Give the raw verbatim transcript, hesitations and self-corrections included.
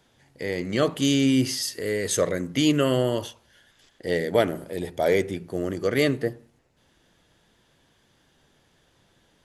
Eh, ñoquis, eh, sorrentinos, eh, bueno, el espagueti común y corriente.